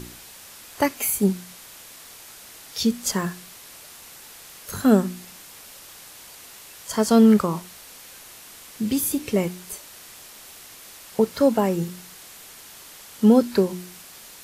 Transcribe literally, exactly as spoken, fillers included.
taxi, 기차, train, 자전거, bicyclette, 오토바이, 모토,